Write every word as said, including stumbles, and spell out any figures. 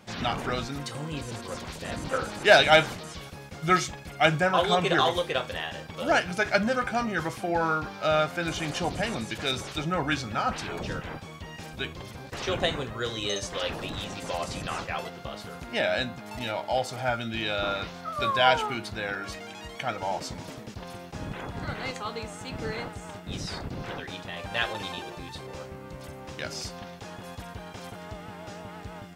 not frozen. I don't even remember. Yeah, like I've there's I've never I'll come look it, here. I'll look it up and add it. But... Right, because like I've never come here before uh, finishing Chill Penguin because there's no reason not to. Sure. Like, Chill Penguin really is like the easy boss you knock out with the Buster. Yeah, and you know also having the uh, the dash boots there is kind of awesome. Oh, nice! All these secrets. Yes, another E-Tank. That one you need the boost for. Yes.